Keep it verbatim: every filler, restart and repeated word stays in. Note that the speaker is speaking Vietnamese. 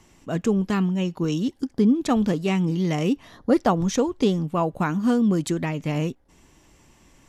ở trung tâm gây quỹ ước tính trong thời gian nghỉ lễ với tổng số tiền vào khoảng hơn mười triệu đài tệ.